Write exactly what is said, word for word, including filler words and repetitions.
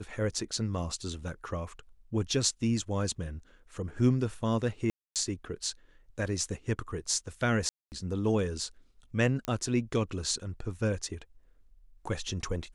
of heretics and masters of that craft were just these wise men from whom the Father hid secrets, that is, the hypocrites, the Pharisees, and the lawyers, men utterly godless and perverted. Question twenty.